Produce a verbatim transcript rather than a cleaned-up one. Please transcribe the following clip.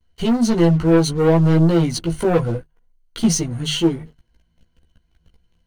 Kings and emperors were on their knees before her, kissing her shoe.